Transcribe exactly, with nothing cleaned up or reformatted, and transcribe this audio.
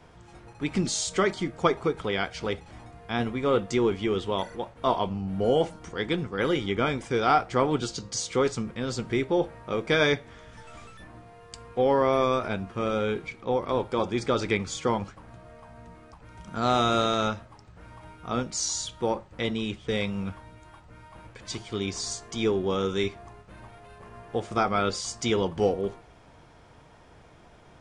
We can strike you quite quickly, actually. And we gotta deal with you as well. What? Oh, a Morph Brigand? Really? You're going through that trouble just to destroy some innocent people? Okay. Aura and Purge. Or oh god, these guys are getting strong. Uh, I don't spot anything particularly steel-worthy. Or for that matter, steal a ball.